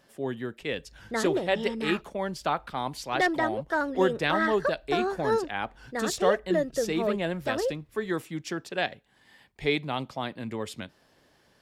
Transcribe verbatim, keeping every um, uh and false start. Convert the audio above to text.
for your kids. So head to acorns.com slash calm or download the Acorns app to start in saving and investing for your future today. Paid non-client endorsement.